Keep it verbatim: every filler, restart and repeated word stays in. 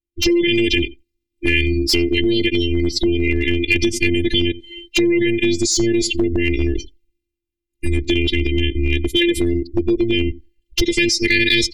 Joe Rogan legend. And so they were all getting along with school and whatever, and I did say I made the comment, Joe Rogan is the smartest real brain on earth. And I didn't understand what that meant, and I defined it for them, the both of them took offense. Like I had asked